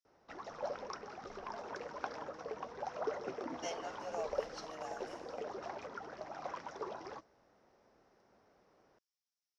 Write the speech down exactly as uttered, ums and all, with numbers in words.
bella roba in generale.